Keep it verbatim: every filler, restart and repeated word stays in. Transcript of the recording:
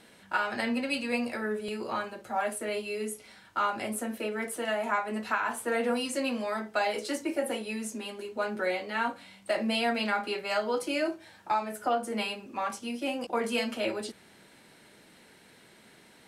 Um, and I'm going to be doing a review on the products that I use um, and some favorites that I have in the past that I don't use anymore, but it's just because I use mainly one brand now that may or may not be available to you. Um, it's called Danae Montague King, or D M K, which is